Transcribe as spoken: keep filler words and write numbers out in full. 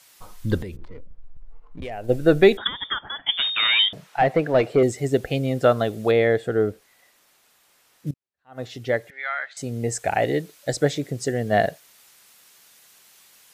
the big two. Yeah, the the big. I think like his his opinions on like where sort of comics trajectory are seem misguided, especially considering that